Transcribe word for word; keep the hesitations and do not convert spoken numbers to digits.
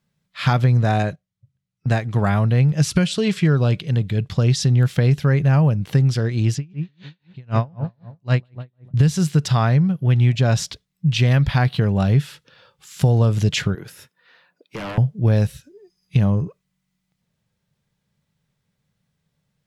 having that that grounding, especially if you're like in a good place in your faith right now and things are easy, you know, like this is the time when you just jam pack your life full of the truth, you know, with, you know,